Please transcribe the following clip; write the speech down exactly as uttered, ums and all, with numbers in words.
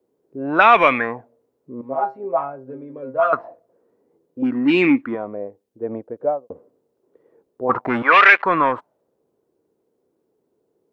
Lávame más y más de mi maldad y límpiame de mi pecado, porque yo reconozco